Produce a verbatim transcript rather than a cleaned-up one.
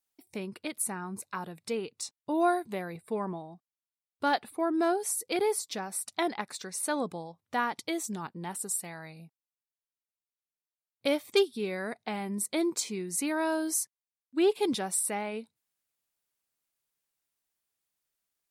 think it sounds out of date or very formal. But for most, it is just an extra syllable that is not necessary. If the year ends in two zeros, we can just say